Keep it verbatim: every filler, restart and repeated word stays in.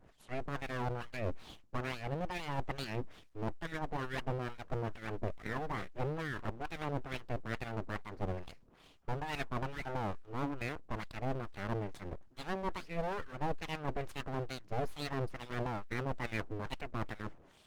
శ్రీపాదరావు మన ఎనిమిదో ఏటనే మొట్టమొదటి అవార్డులు అందుకున్నటువంటి ఆవిడ ఎన్నో అద్భుతమైనటువంటి పాటలను పాడటం జరిగింది. రెండు వేల పదమూడులో మోహన తన కెరీర్ను ప్రారంభించింది. దివంగత హీరో ఉదయ్ కిరణ్ నటించినటువంటి జై శ్రీరామ్ సినిమాలో ఆమె తన మొదటి పాటను